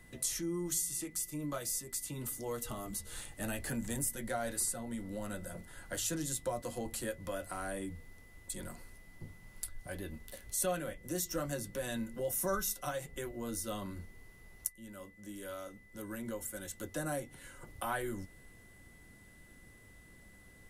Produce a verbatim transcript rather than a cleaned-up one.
Two sixteen by sixteen floor toms, and I convinced the guy to sell me one of them. I should have just bought the whole kit, but I, you know, I didn't. So anyway, this drum has been, well, first I it was um, you know, the uh, the Ringo finish, but then I I